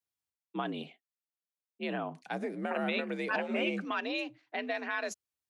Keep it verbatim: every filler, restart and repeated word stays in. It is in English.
money. You know, I think remember, I remember the how only to make money and then how to